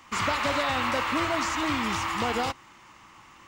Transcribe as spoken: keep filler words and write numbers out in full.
Back again, the Queen of Sleaze, Madame.